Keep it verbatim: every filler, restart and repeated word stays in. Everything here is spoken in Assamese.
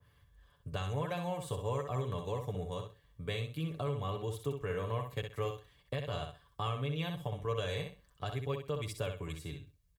ডাঙৰ ডাঙৰ চহৰ আৰু নগৰসমূহত বেংকিং আৰু মালবস্তু প্ৰেৰণৰ ক্ষেত্ৰত এটা আৰ্মেনিয়ান সম্প্ৰদায়ে আধিপত্য বিস্তাৰ কৰিছিল।